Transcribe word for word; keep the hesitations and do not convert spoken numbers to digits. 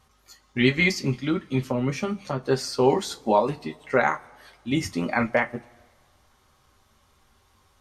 Reviews include information such as source, quality, track listing, and packaging.